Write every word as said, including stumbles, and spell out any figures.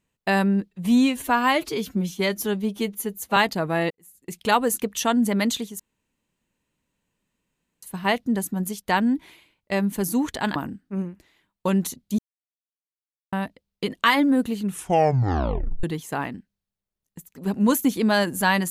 ähm, wie verhalte ich mich jetzt oder wie geht es jetzt weiter? Weil ich glaube, es gibt schon ein sehr menschliches Verhalten, dass man sich dann ähm, versucht an mhm. und die äh, in allen möglichen Formen für dich sein. Es muss nicht immer sein, es